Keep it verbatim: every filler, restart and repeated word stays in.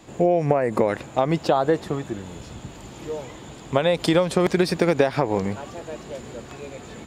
ও মাই god, আমি চাঁদের ছবি তুলে নিয়েছি। মানে কিরম ছবি তুলেছি তোকে দেখাবো আমি।